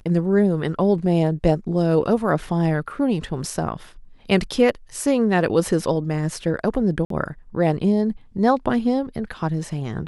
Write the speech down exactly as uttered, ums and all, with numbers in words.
In the room, an old man bent low over a fire, crooning to himself. And Kit, seeing that it was his old master, opened the door, ran in, knelt by him, and caught his hand.